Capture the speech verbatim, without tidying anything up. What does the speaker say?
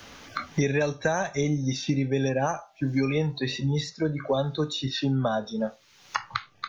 In realtà egli si rivelerà più violento e sinistro di quanto ci si immagina.